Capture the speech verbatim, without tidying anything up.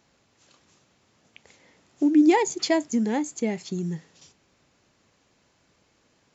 у меня сейчас династия афина